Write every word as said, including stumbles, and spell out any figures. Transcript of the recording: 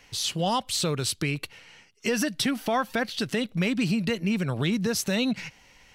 swamp, so to speak. Is it too far-fetched to think maybe he didn't even read this thing?